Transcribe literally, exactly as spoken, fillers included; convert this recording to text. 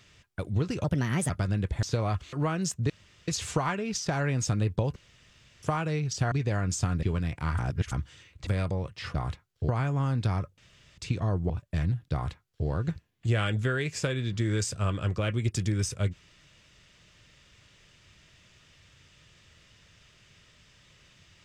really opened my eyes up by then to Paris. So uh, it runs this Friday, Saturday, and Sunday. Both Friday, Saturday, there on Sunday. Q and A at the um, available dot trylon dot tryn dot org. Yeah, I'm very excited to do this. Um, I'm glad we get to do this again.